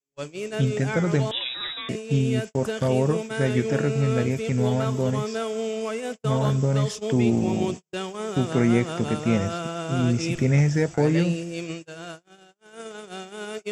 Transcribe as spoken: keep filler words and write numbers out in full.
Inténtalo de y por favor, o sea, yo te recomendaría que no abandones, no abandones tu, tu proyecto que tienes. Y si tienes ese apoyo,